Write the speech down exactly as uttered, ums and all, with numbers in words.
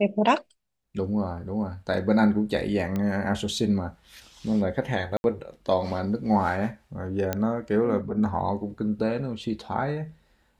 về product. Đúng rồi, đúng rồi. Tại bên anh cũng chạy dạng uh, outsourcing mà. Nên là khách hàng đó bên toàn mà nước ngoài á. Và giờ nó kiểu là bên họ cũng kinh tế nó suy thoái á.